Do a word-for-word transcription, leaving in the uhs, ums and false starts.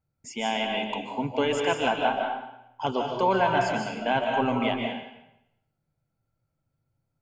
En el conjunto escarlata, adoptó la nacionalidad colombiana.